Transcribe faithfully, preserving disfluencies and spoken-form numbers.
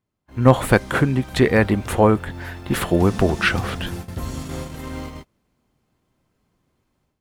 noch verkündigte er dem Volk die frohe Botschaft.